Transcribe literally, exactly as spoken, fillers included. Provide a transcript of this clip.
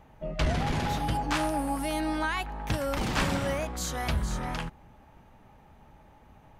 Keep moving like a bullet train.